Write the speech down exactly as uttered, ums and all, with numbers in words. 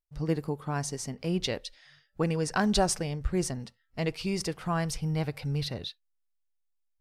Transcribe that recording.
political crisis in Egypt, when he was unjustly imprisoned and accused of crimes he never committed.